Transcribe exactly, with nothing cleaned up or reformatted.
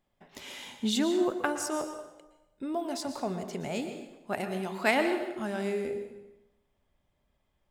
Jo, alltså många som kommer till mig, och även jag själv har jag ju